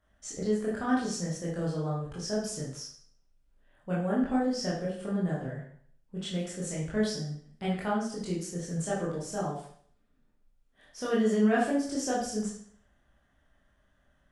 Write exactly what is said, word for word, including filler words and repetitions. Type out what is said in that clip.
It is the consciousness that goes along with the substance. When one part is separate from another, which makes the same person, and constitutes this inseparable self. So it is in reference to substance